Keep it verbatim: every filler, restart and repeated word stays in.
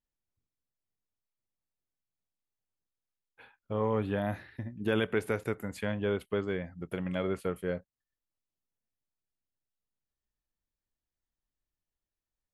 Oh, ya, ya le prestaste atención ya después de, de terminar de surfear.